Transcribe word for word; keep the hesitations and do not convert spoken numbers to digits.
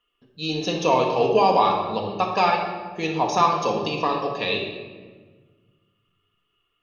現正在土瓜灣龍德街勸學生早啲返屋企。